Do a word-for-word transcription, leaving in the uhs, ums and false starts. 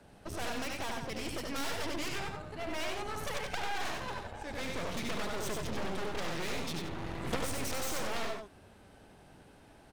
Sabe como é que tá? Feliz? Tá demais? Tá nível? Tremendo, não sei. Esse evento aqui que a Microsoft montou pra gente foi sensacional.